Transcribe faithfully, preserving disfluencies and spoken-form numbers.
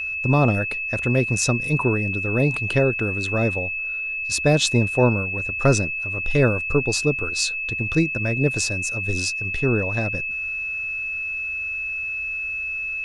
The monarch, after making some inquiry into the rank and character of his rival, dispatched the informer with a present of a pair of purple slippers to complete the magnificence of his imperial habit.